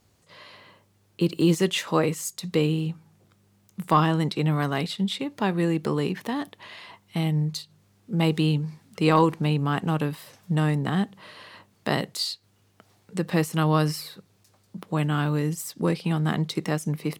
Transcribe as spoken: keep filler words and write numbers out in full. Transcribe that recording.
It is a choice to be violent in a relationship. I really believe that. And maybe the old me might not have known that, but the person I was when I was working on that in two thousand fifteen